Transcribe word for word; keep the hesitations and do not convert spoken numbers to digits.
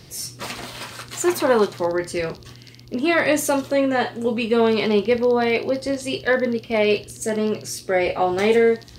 So that's what I look forward to. And here is something that will be going in a giveaway, which is the Urban Decay Setting Spray All-Nighter.